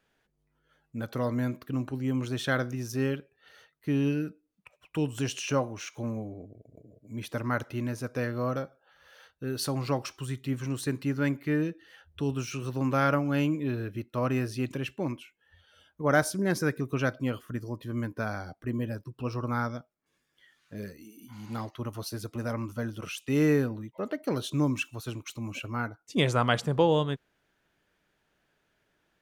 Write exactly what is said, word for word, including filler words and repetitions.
Naturalmente que não podíamos deixar de dizer que todos estes jogos com o mister Martínez até agora eh, são jogos positivos no sentido em que todos redondaram em eh, vitórias e em três pontos. Agora, à semelhança daquilo que eu já tinha referido relativamente à primeira dupla jornada, eh, e, e na altura vocês apelidaram-me de velho do Restelo, e pronto, aqueles nomes que vocês me costumam chamar. Tinhas de dar mais tempo ao homem.